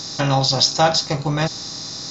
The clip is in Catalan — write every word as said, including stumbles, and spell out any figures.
en els estats que comencen